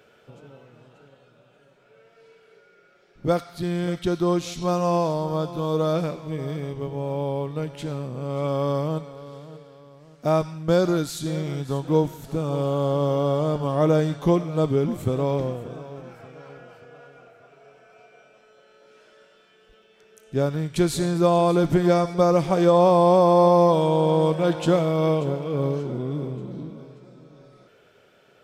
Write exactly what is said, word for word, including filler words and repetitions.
وقتی که دشمن آمد و رحمی به ما نکرد، عمه رسید و گفتم علیکن بالفرار. یعنی کسی زال پیغمبر حیا نکرد.